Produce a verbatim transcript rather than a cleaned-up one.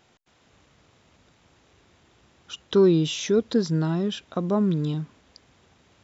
что еще ты знаешь обо мне